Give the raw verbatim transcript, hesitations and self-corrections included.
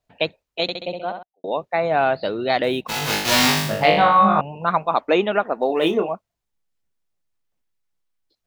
cái cái cái cái kết của cái uh, sự ra đi của mình thấy nó không nó không có hợp lý, nó rất là vô lý luôn á.